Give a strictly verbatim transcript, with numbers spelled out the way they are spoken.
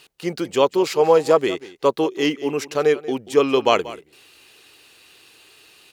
কিন্তু যত সময় যাবে তত এই অনুষ্ঠানের ঔজ্জ্বল্য বাড়বে।